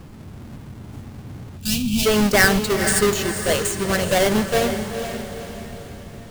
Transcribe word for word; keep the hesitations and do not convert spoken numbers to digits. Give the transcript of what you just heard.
I'm heading down to the sushi place. You want to get anything?